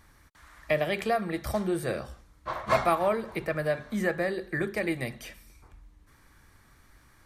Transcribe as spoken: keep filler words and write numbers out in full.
Elle réclame les trente-deux heures. La parole est à Madame Isabelle Le Callennec.